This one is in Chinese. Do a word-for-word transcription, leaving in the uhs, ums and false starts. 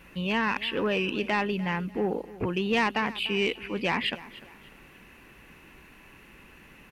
尼亚是位于意大利南部普利亚大区附加省。